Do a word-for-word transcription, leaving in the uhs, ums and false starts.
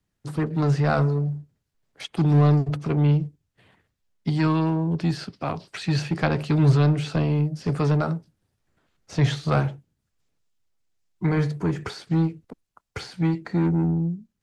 foi demasiado extenuante para mim e eu disse, pá, preciso ficar aqui uns anos sem, sem fazer nada, sem estudar. Mas depois percebi, percebi que,